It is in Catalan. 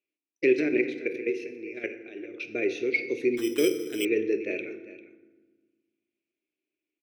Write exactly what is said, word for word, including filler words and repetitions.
Els ànecs prefereixen niar a llocs baixos o fins i tot a nivell de terra.